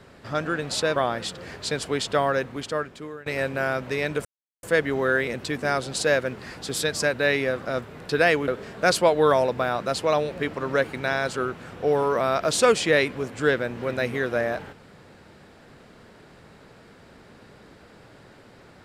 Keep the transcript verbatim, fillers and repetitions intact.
one hundred seven since we started. We started touring in uh, the end of February in two thousand seven. So since that day of, of today, we, that's what we're all about. That's what I want people to recognize or, or uh, associate with Driven when they hear that.